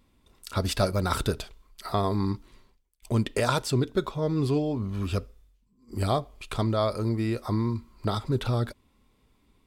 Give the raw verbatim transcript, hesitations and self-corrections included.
habe ich da übernachtet. Ähm, und er hat so mitbekommen, so, ich habe, ja, ich kam da irgendwie am Nachmittag